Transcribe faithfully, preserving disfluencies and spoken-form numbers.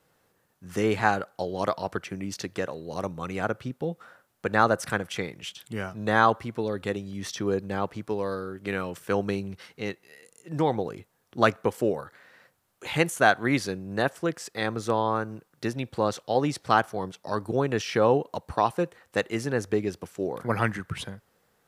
they had a lot of opportunities to get a lot of money out of people. But now that's kind of changed. Yeah. Now people are getting used to it. Now people are, you know, filming it normally, like before. Hence that reason, Netflix, Amazon, Disney Plus, all these platforms are going to show a profit that isn't as big as before. one hundred percent.